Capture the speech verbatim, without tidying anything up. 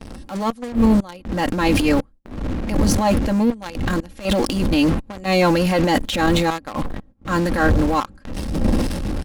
A lovely moonlight met my view. It was like the moonlight on the fatal evening when Naomi had met John Jago on the garden walk.